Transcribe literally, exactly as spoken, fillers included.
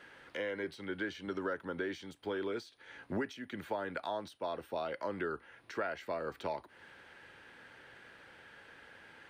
And it's in addition to the recommendations playlist, which you can find on Spotify under Trash Fire of Talk.